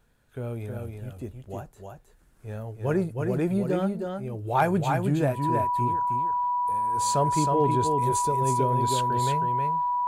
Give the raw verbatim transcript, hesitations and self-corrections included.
Girl, you Girl, know, you, know, you did you what? Did what? You know, you what, know, have, what, what have you what done? Have you done? You know, why would why you would do, you that, do to that to a deer? Uh, some people, some people just instantly go into screaming. screaming.